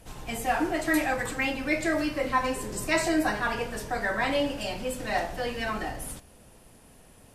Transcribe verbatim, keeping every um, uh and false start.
And so I'm going to turn it over to Randy Richter. We've been having some discussions on how to get this program running, and he's going to fill you in on those.